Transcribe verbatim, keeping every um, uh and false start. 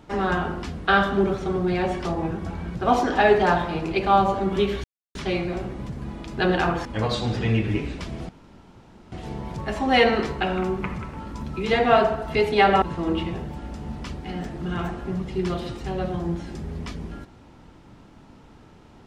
me aangemoedigd om bij jou te komen. Dat was een uitdaging. Ik had een brief geschreven naar mijn ouders. En wat stond er in die brief? Het stond in, um, jullie hebben veertien jaar lang een zoontje. Uh, maar ik moet jullie wat vertellen, want